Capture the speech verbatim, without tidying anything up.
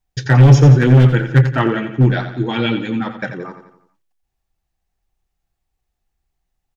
escamosos de una perfecta blancura, igual al de una perla.